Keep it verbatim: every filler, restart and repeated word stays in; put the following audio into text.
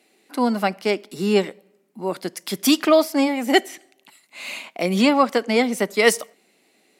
Toonde van, kijk, hier wordt het kritiekloos neergezet en hier wordt het neergezet juist